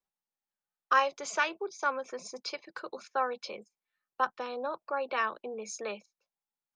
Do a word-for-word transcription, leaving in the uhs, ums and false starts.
I have disabled some of the certificate authorities, but they are not greyed out in this list.